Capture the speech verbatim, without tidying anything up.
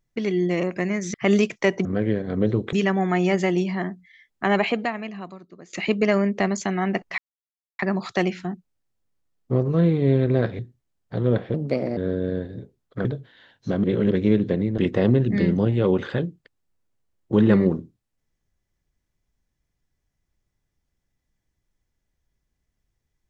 للبنات خليك لما اجي اعمله كده. تتبيلة مميزة ليها. انا بحب اعملها برضو، بس احب لو انت مثلا عندك حاجة مختلفة. والله لا، انا بحب آه، كده. بعمل ايه؟ اللي بجيب البانيه بيتعمل امم. بالميه والخل امم. والليمون.